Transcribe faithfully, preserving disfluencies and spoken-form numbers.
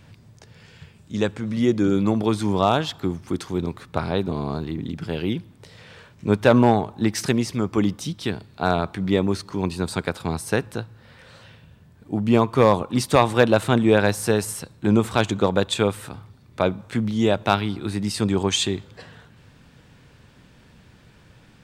Il a publié de nombreux ouvrages que vous pouvez trouver donc pareil dans les librairies, notamment L'extrémisme politique, a publié à Moscou en dix-neuf cent quatre-vingt-sept, ou bien encore L'histoire vraie de la fin de l'U R S S, le naufrage de Gorbatchev, publié à Paris aux éditions du Rocher